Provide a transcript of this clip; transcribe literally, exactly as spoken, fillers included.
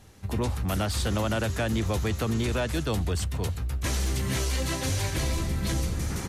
Kuro manas na wanarakan ni Babaytom ni Radio Don Bosco.